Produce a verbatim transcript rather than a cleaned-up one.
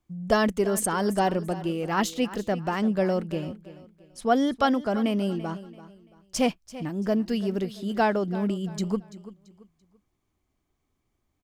ಮುದ್ದಾಡ್ತಿರೋ ಸಾಲಗಾರ್ರ ಬಗ್ಗೆ ರಾಷ್ಟ್ರೀಕೃತ ಬ್ಯಾಂಕ್‌ಗಳೋರ್ಗೆ ಸ್ವಲ್ಪನೂ ಕರುಣೆನೇ ಇಲ್ವಾ? ಛೇ, ನಂಗಂತೂ ಇವ್ರ್ ಹೀಗಾಡೋದ್ ನೋಡಿ ಜುಗುಪ್ಸೆ.